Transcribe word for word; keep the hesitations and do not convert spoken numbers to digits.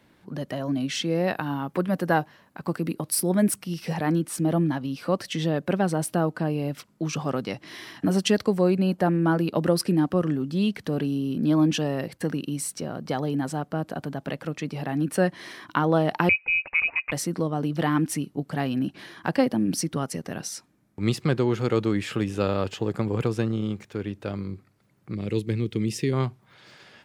detailnejšie a poďme teda ako keby od slovenských hraníc smerom na východ, čiže prvá zastávka je v Užhorode. Na začiatku vojny tam mali obrovský nápor ľudí, ktorí nielenže chceli ísť ďalej na západ a teda prekročiť hranice, ale aj presídlovali v rámci Ukrajiny. Aká je tam situácia teraz? My sme do Užhorodu išli za človekom v ohrození, ktorý tam má rozbehnutú misiu.